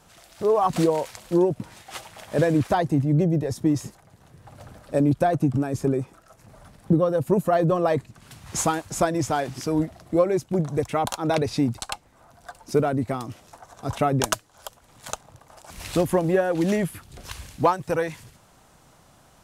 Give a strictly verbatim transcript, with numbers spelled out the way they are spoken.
roll up your rope, and then you tighten it. You give it a space, and you tighten it nicely. Because the fruit flies don't like sunny side, so you always put the trap under the shade so that you can attract them. So from here we leave one tray